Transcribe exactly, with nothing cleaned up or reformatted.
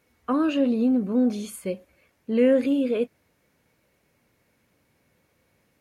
Angeline bondissait, le rire était